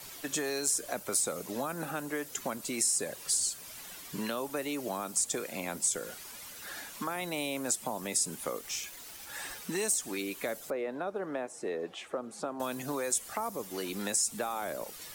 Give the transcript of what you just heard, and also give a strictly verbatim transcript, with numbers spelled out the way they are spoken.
Messages, episode one hundred twenty-six. Nobody wants to answer. My name is Paul Mason Foch. This week I play another message from someone who has probably misdialed.